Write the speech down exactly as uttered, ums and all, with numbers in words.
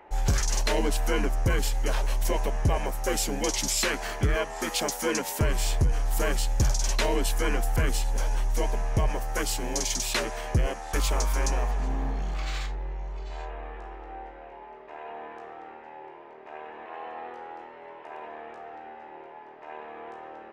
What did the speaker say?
Always feel the face, yeah. Fuck about my face and what you say. Yeah, bitch, I feel the face, face. Always feel the face, yeah. Fuck about my face and what you say. Yeah, bitch, I feel the